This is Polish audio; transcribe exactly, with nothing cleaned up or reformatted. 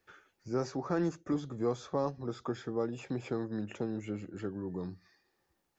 "Zasłuchani w plusk wiosła, rozkoszowaliśmy się w milczeniu żeglugą."